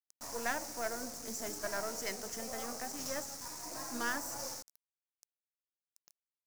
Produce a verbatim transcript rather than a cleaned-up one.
fueron, se instalaron ciento ochenta y una casillas más